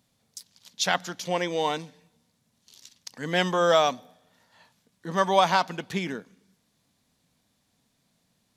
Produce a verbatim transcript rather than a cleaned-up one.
chapter twenty-one. Remember, uh, remember what happened to Peter.